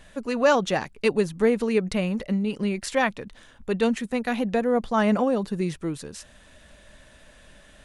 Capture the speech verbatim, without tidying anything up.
Perfectly well, Jack. It was bravely obtained and neatly extracted. But don't you think I had better apply an oil to these bruises?